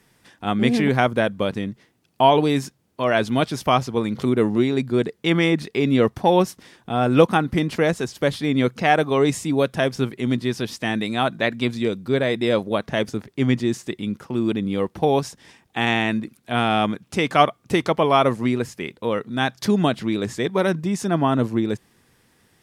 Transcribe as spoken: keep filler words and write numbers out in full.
Um, make mm-hmm. sure you have that button. Always, or as much as possible, include a really good image in your post. Uh, look on Pinterest, especially in your category. See what types of images are standing out. That gives you a good idea of what types of images to include in your post. And um, take out take up a lot of real estate, or not too much real estate, but a decent amount of real estate.